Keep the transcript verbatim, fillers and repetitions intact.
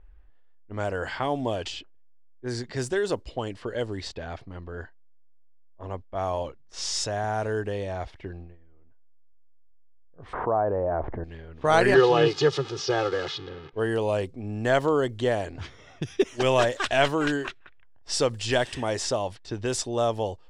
no matter how much, because there's a point for every staff member on about Saturday afternoon or Friday afternoon. Friday afternoon. You're like different than Saturday afternoon. Where you're like, never again will I ever subject myself to this level